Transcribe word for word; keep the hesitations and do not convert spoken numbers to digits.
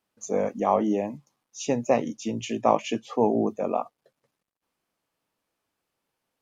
则谣言现在已经知道是错误的了。